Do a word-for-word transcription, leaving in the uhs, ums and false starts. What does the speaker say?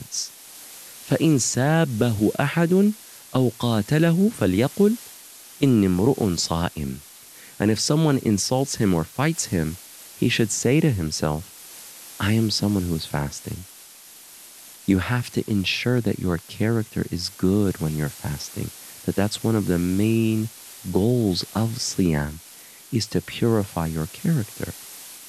فإن سابه أحد أو قاتله فليقل إني امرؤ صائم. And if someone insults him or fights him, he should say to himself, I am someone who is fasting. You have to ensure that your character is good when you're fasting. That that's one of the main goals of Siyam, is to purify your character.